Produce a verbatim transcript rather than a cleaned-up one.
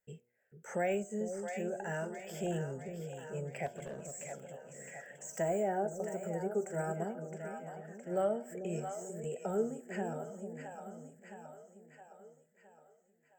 Praises to our King in capitals. Stay out of the political drama. Love is the only power.